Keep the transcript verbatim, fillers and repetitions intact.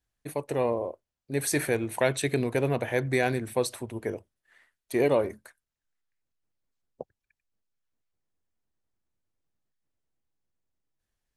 فترة نفسي في الفرايد تشيكن وكده، انا بحب يعني الفاست فود وكده. انت ايه رأيك؟